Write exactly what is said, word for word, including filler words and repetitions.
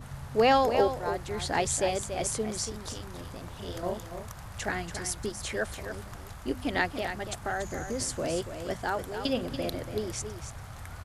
Well, well old Rogers, I said, as soon as he came within hail, trying to speak cheerfully, you cannot get much farther this way without waiting a bit at least.